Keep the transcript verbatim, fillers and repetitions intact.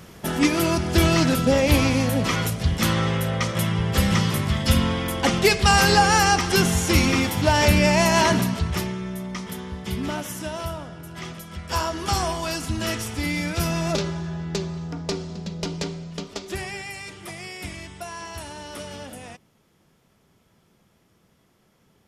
You through the pain, I give my life to see you flying. My son, I'm always next to you.